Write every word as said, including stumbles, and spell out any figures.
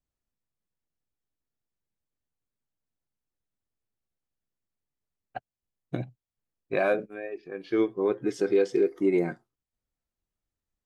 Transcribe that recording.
يا عم ماشي، هنشوف، هو لسه في أسئلة كتير يعني.